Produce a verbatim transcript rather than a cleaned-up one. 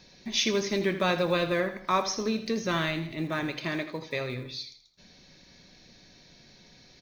She was hindered by the weather, obsolete design, and by mechanical failures.